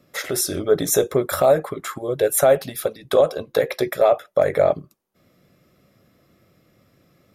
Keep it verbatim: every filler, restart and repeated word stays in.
Aufschlüsse über die Sepulkralkultur der Zeit liefern die dort entdeckte Grabbeigaben.